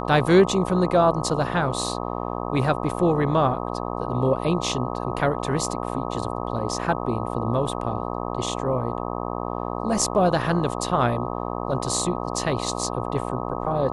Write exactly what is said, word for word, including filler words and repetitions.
Diverging from the garden to the house, we have before remarked that the more ancient and characteristic features of the place had been, for the most part, destroyed, less by the hand of time than to suit the tastes of different proprietors.